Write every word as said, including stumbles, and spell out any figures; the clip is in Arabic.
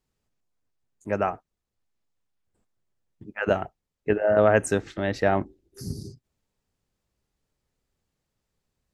جدع. جدع. كده واحد صفر، ماشي يا عم.